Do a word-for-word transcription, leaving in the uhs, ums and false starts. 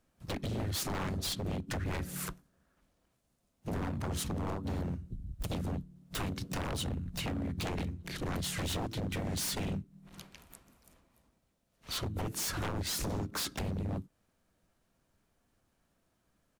the gears lines need to have numbers more than even twenty thousand till you get a nice result into your scene. So that's how it looks, and you